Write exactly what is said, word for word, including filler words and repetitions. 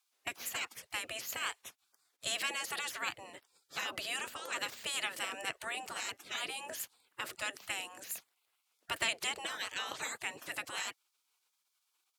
except they be set, even as it is written, how beautiful are the feet of them that bring glad tidings of good things. But they did not all hearken to the glad